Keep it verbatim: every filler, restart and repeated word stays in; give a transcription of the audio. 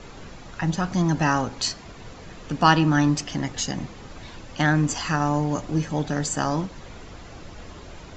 I'm talking about the body-mind connection and how we hold ourselves